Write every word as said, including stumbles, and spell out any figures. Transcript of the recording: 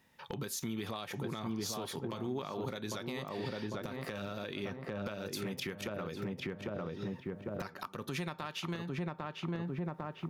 obecní vyhlášku obecní na vyhlášku odpadů a úhrady za ně, a úhrady za tak ně, je co nejdříve připravit. Tak a protože natáčíme, protože natáčíme, protože natáčíme